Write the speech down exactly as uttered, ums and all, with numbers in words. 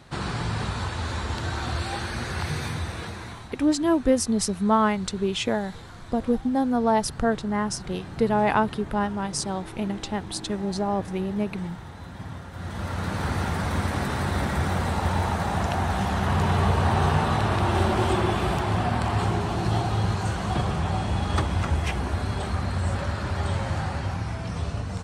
It was no business of mine, to be sure, but with none the less pertinacity did I occupy myself in attempts to resolve the enigma.